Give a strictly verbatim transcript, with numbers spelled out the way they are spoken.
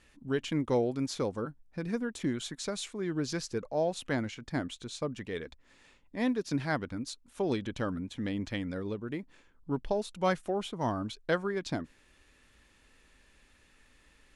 rich in gold and silver, had hitherto successfully resisted all Spanish attempts to subjugate it, and its inhabitants, fully determined to maintain their liberty, repulsed by force of arms every attempt